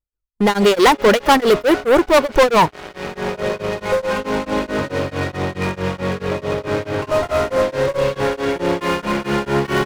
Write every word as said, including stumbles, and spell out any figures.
நாங்க எல்லாம் கொடைக்கானலுக்கு டூர் போக போறோம்.